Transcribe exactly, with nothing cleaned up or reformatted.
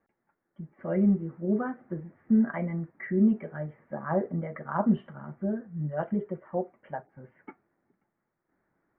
Die Zeugen Jehovas besitzen einen Königreichssaal in der Grabenstraße nördlich des Hauptplatzes.